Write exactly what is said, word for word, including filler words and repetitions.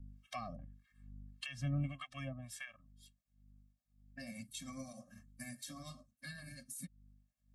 padre, que es el único que podía vencerlos. De hecho, de hecho, eh, sí.